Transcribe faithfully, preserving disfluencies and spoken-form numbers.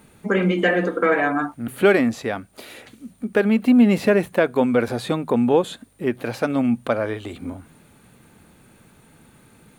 por invitarme a tu programa. Florencia, permitime iniciar esta conversación con vos eh, trazando un paralelismo.